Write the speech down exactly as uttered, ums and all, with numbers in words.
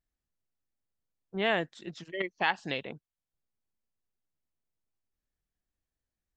Yeah, it's it's very fascinating.